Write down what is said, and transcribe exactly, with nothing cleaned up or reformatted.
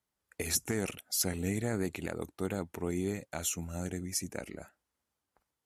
Esther se alegra de que la doctora prohíbe a su madre visitarla.